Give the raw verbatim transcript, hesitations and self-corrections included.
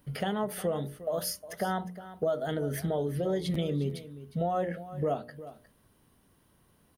A canal from Oostkamp was another small village named Moerbroek.